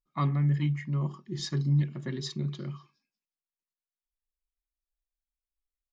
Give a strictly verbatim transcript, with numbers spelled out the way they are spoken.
en Amérique du Nord et s'aligne avec les sénateurs.